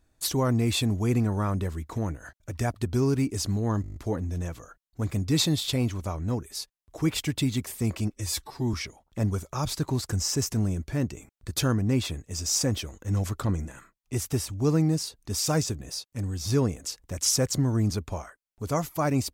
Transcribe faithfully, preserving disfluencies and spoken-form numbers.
To our nation waiting around every corner, adaptability is more important than ever. When conditions change without notice, quick strategic thinking is crucial. And with obstacles consistently impending, determination is essential in overcoming them. It's this willingness, decisiveness, and resilience that sets Marines apart. With our fighting